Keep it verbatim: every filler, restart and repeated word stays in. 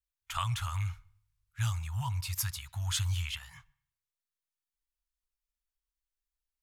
长城让你忘记自己孤身一人。